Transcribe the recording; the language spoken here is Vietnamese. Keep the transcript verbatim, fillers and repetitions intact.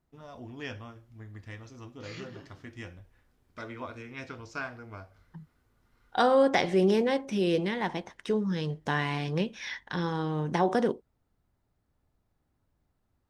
Là uống liền thôi, mình mình thấy nó sẽ giống kiểu đấy hơn là cà phê thiền này. Tại vì gọi thế nghe cho nó sang thôi mà. Ừ, tại vì nghe nói thiền nó là phải tập trung hoàn toàn ấy, ờ, đâu có được